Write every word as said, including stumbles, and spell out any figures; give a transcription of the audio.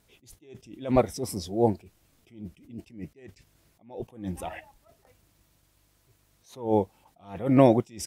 i-state ilama resources wonke to intimidate ama opponents ayo. So I don't know ukuthi